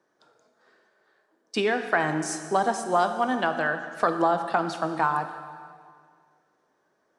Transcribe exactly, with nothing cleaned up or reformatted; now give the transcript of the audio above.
Dear friends, let us love one another, for love comes from God.